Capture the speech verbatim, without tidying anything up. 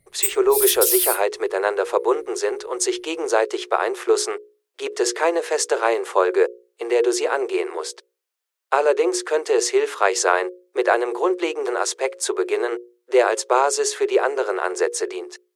psychologischer Sicherheit miteinander verbunden sind und sich gegenseitig beeinflussen, gibt es keine feste Reihenfolge, in der du sie angehen musst. Allerdings könnte es hilfreich sein, mit einem grundlegenden Aspekt zu beginnen, der als Basis für die anderen Ansätze dient.